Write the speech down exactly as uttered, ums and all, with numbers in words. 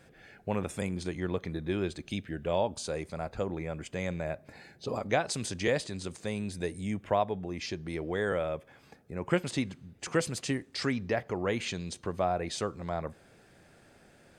one of the things that you're looking to do is to keep your dog safe, and I totally understand that. So I've got some suggestions of things that you probably should be aware of. You know, Christmas tree, Christmas tree decorations provide a certain amount of